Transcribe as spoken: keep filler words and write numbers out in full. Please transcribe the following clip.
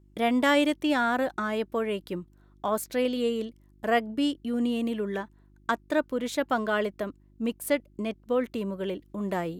രണ്ടായിരത്തിആറ് ആയപ്പോഴേക്കും ഓസ്ട്രേലിയയിൽ റഗ്ബി യൂണിയനിലുള്ള അത്ര പുരുഷ പങ്കാളിത്തം മിക്സഡ് നെറ്റ്ബോൾ ടീമുകളിൽ ഉണ്ടായി.